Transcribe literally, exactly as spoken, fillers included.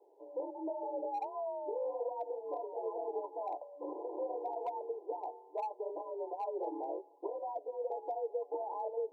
Rock and roll and item, man. When I do that, baby boy, I